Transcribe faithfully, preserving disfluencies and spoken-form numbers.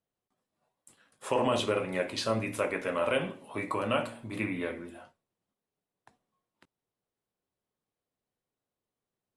Forma ezberdinak izan ditzaketen arren, ohikoenak biribilak dira.